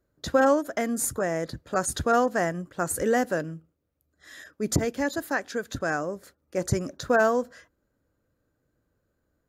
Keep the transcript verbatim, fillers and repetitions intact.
twelve n squared plus twelve n plus eleven. We take out a factor of twelve, getting twelve